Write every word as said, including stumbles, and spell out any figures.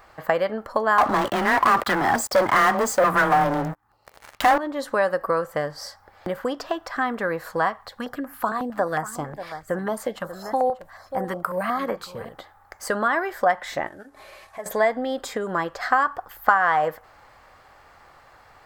if I didn't pull out my inner optimist and add the silver lining. Challenge is where the growth is. And if we take time to reflect, we can find the lesson, the message of hope, and the gratitude. So my reflection has led me to my top five